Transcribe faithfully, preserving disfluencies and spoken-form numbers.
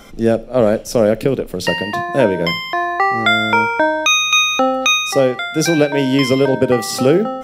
Yep, alright, sorry, I killed it for a second. There we go. Uh, so this will let me use a little bit of slew.